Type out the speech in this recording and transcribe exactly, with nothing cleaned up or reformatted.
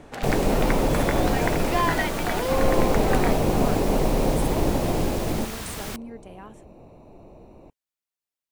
Starting your day off